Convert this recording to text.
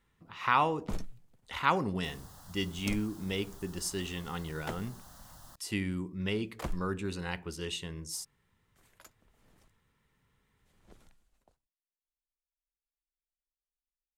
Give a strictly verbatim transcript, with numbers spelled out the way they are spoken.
How, how and when did you make the decision on your own to make mergers and acquisitions?